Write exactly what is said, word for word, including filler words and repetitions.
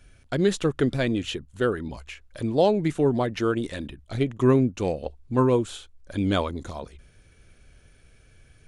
I missed our companionship very much, and long before my journey ended, I had grown dull, morose, and melancholy.